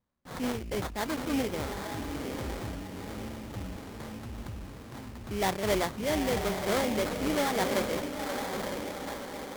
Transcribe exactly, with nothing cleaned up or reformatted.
y Estados Unidos. La revelación le costó el despido a la protesta.